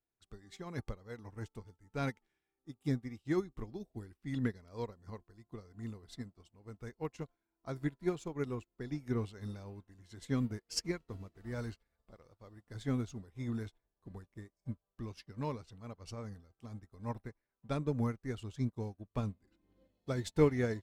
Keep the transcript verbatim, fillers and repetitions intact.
expediciones para ver los restos del Titanic y quien dirigió y produjo el filme ganador a Mejor Película de mil novecientos noventa y ocho, advirtió sobre los peligros en la utilización de ciertos materiales para la fabricación de sumergibles como el que implosionó la semana pasada en el Atlántico Norte, dando muerte a sus cinco ocupantes. La historia y